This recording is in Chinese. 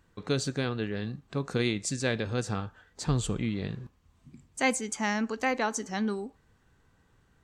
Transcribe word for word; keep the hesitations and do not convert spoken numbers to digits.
各式各样的人都可以自在的喝茶，畅所欲言。在紫藤不代表紫藤庐。